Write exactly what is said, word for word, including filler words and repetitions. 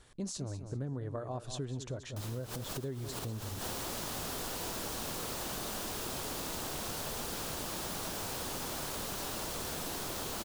Instantly, the memory of our officer's instructions in reference to their use came to me.